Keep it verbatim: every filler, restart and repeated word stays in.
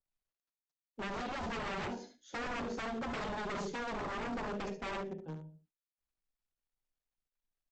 Les Illes Balears són un exemple de la migració de romanos en aquesta època.